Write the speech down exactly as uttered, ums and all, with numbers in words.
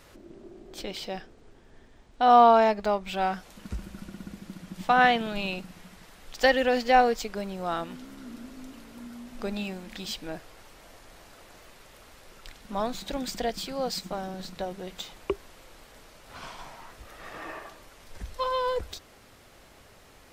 Cieszę. O, jak dobrze. Finally. Cztery rozdziały cię goniłam. Goniliśmy. Monstrum straciło swoją zdobycz.